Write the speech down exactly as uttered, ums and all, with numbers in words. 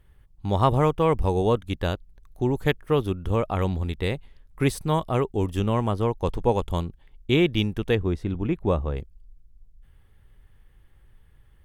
মহাভাৰতৰ ভগৱদ্ গীতাত কুৰুক্ষেত্ৰ যুদ্ধৰ আৰম্ভণিতে কৃষ্ণ আৰু অৰ্জুনৰ মাজৰ কথোপকথন এই দিনটোতে হৈছিল বুলি কোৱা হয়।